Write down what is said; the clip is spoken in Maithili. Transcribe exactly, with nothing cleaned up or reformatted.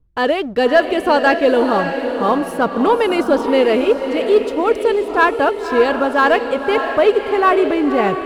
अरे गजब के सौदा केलहुँ हम हम सपनों में नहि सोचने रही जे ई छोट सन स्टार्टअप शेयर बाजारक एतेक पैघ खिलाड़ी बनि जायत।